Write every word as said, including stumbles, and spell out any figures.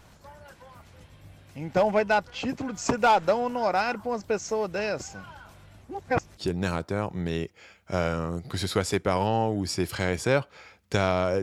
Então vai dar título de cidadão honorário para umas pessoas dessa. Qui est le narrateur, mais euh, que ce soit ses parents ou ses frères et sœurs, t'as